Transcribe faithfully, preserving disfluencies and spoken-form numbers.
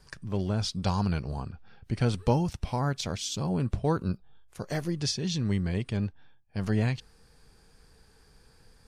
the less dominant one, because both parts are so important for every decision we make and every action.